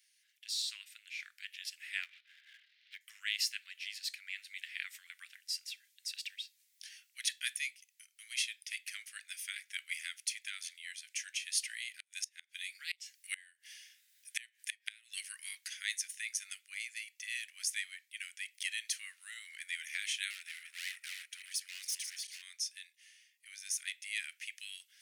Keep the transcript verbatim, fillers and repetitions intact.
to soften the sharp edges and have the grace that my Jesus commands me to have for my brothers and sisters. Which I think we should take comfort in the fact that we have two thousand years of church history of this happening, right? Where they they battled over all kinds of things, and the way they did was they would, you know, they'd get into a room and they would hash it out, and they would write out a response to response, and it was this idea of people